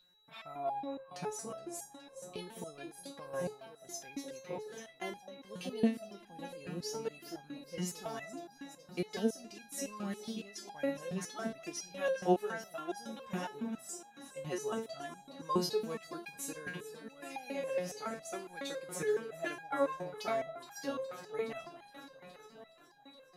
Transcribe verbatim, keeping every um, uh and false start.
how Tesla is influenced by the space people, and looking at it from the point of view of somebody from his time, it does indeed seem like he is quite ahead of his time, because he had over a thousand patents in his lifetime, most of which were considered way ahead of his time, some of which are considered ahead of our own time still right now.